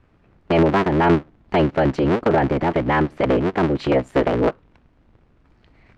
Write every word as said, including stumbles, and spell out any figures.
Ngày ba tháng năm, thành phần chính của đoàn thể thao Việt Nam sẽ đến Campuchia dự đại hội.